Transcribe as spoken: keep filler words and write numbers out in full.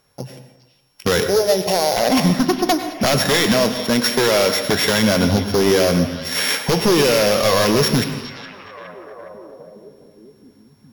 Right. Living power. That's great. No, thanks for uh, for sharing that, and hopefully, um, hopefully, uh, our listeners